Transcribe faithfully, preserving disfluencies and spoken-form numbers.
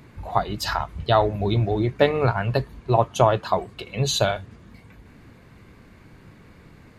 葵插又每每冰冷的落在頭頸上